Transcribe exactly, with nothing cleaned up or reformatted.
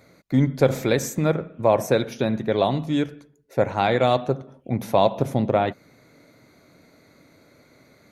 Günther Flessner war selbstständiger Landwirt, verheiratet und Vater von drei Kindern.